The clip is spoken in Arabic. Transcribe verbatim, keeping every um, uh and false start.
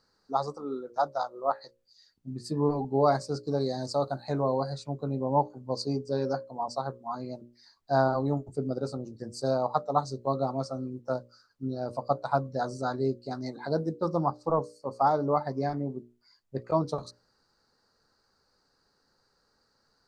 اللحظات اللي بتعدي على الواحد بتسيب جواه إحساس كده، يعني سواء كان حلو أو وحش. ممكن يبقى موقف بسيط زي ضحك مع صاحب معين، آه، أو يوم في المدرسة مش بتنساه، أو حتى لحظة وجع مثلا أنت فقدت حد عزيز عليك. يعني الحاجات دي بتفضل محفورة في في عقل الواحد يعني، وبتكون شخص.